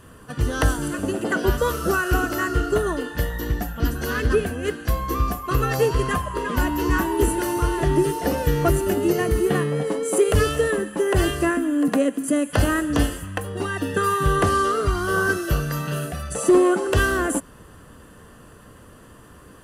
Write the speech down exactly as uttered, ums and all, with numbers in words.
Saking kita ngomong kualonanku Adit, Mama Adit kita pernah lagi nangis Mama Adit pas gila-gila sing kekekan gecekan waton sun mas